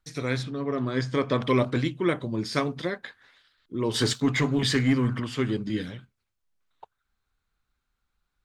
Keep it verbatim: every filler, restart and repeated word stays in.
maestra, es una obra maestra, tanto la película como el soundtrack, los escucho muy seguido, incluso hoy en día, ¿eh?